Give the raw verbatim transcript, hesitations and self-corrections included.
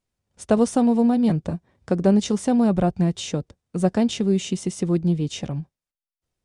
С того самого момента, когда начался мой обратный отсчет, заканчивающийся сегодня вечером.